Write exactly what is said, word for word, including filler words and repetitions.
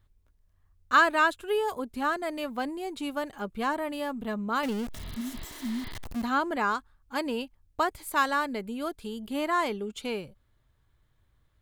આ રાષ્ટ્રીય ઉદ્યાન અને વન્યજીવન અભયારણ્ય બ્રહ્માણી, ધામરા અને પથસાલા નદીઓથી ઘેરાયેલું છે.